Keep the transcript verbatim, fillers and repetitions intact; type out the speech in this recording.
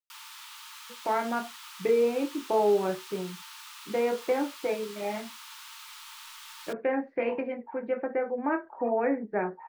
de forma bem boa, assim. Daí eu pensei, né? Eu pensei que a gente podia fazer alguma coisa